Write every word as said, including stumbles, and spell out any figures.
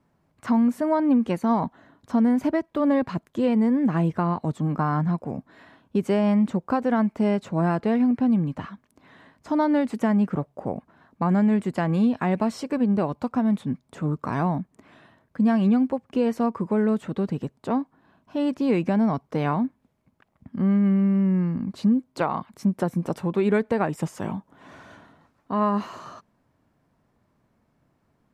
정승원님께서 저는 세뱃돈을 받기에는 나이가 어중간하고 이젠 조카들한테 줘야 될 형편입니다. 천 원을 주자니 그렇고 만 원을 주자니 알바 시급인데 어떻게 하면 주, 좋을까요? 그냥 인형 뽑기에서 그걸로 줘도 되겠죠? 헤이디 의견은 어때요? 음, 진짜, 진짜, 진짜 저도 이럴 때가 있었어요. 아,